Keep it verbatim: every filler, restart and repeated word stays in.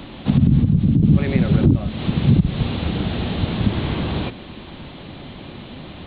What do you mean a ripped up?